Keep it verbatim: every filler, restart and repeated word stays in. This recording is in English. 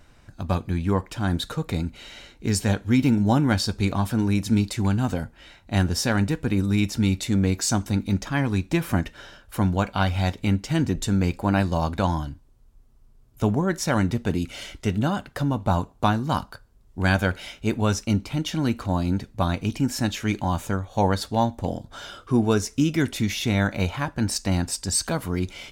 about New York Times cooking is that reading one recipe often leads me to another, and the serendipity leads me to make something entirely different from what I had intended to make when I logged on. The word serendipity did not come about by luck. Rather, it was intentionally coined by eighteenth century author Horace Walpole, who was eager to share a happenstance discovery